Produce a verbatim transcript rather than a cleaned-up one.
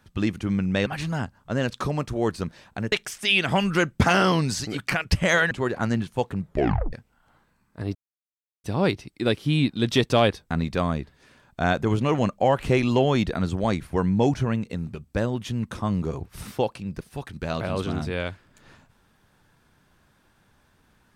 Believe it to him in mail. Imagine that. And then it's coming towards them. And it's sixteen hundred pounds. You can't tear it towards it. And then just fucking... Yeah. And he died. Like, he legit died. And he died. Uh, there was another one. R K Lloyd and his wife were motoring in the Belgian Congo. Fucking... The fucking Belgians, Belgians man. yeah.